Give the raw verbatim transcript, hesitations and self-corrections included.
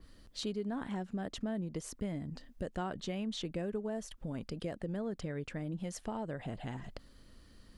She did not have much money to spend, but thought James should go to West Point to get the military training his father had had.